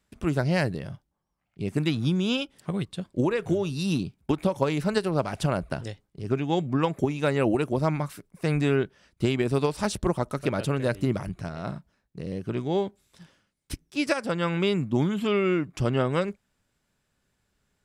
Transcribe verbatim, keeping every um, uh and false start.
십 퍼센트 이상 해야 돼요. 예, 근데 이미 하고 있죠. 올해 고이부터 거의 선제적으로 다 맞춰놨다. 네. 예, 그리고 물론 고이가 아니라 올해 고삼 학생들 대입에서도 사십 퍼센트 가깝게 맞춰놓은 대학들이 많다. 네, 그리고 특기자 전형 및 논술 전형은